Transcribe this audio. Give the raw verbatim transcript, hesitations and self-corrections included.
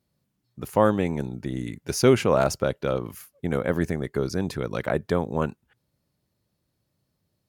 the farming and the the social aspect of, you know, everything that goes into it. Like, I don't want